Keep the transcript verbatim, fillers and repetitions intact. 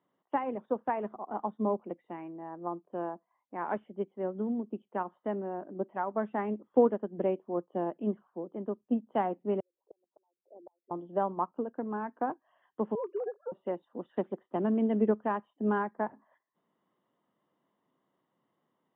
veilig, zo veilig als mogelijk zijn. Uh, want uh, ja, als je dit wil doen, moet digitaal stemmen betrouwbaar zijn voordat het breed wordt uh, ingevoerd. En tot die tijd willen we het uh, dus wel makkelijker maken. Bijvoorbeeld door het proces voor schriftelijk stemmen minder bureaucratisch te maken.